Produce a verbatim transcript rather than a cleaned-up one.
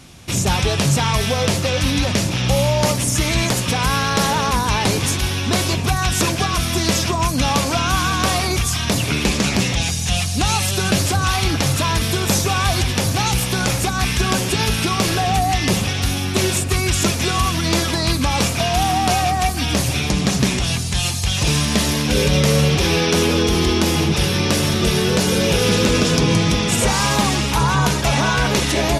Saget Tower Day, all seats tight. Make it bounce so up is strong, alright. Now's the time, time to strike. Now's the time to take command. These days of glory, they must end. Sound of a hurricane.